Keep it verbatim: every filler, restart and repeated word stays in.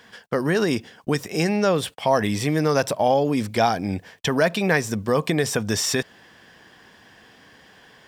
But really, within those parties, even though that's all we've gotten, to recognize the brokenness of the system